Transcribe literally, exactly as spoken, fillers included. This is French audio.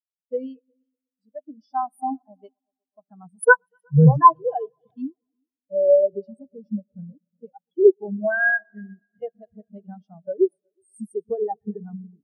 j'ai fait une chanson avec, pour commencer ça. Oui. Mon mari a écrit euh, des chansons que je me connais. C'est pour moi une très, très, très, très grande chanteuse, si c'est pas la plus grande